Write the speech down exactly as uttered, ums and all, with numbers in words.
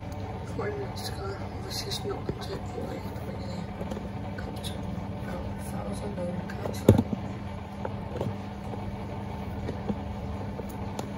Quite nice car. This is not particularly pretty. Comes to about a thousand on the contract.